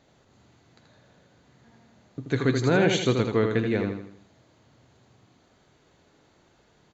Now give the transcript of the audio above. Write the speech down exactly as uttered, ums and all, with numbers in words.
Ты хоть знаешь, что такое кальян?